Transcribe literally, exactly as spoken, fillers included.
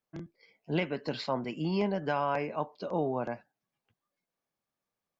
Libbet er fan de iene dei op de oare.